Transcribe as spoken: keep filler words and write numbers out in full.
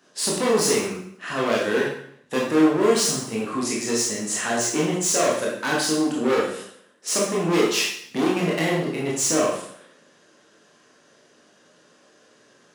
Supposing, however, that there were something whose existence has in itself an absolute worth, something which, being an end in itself,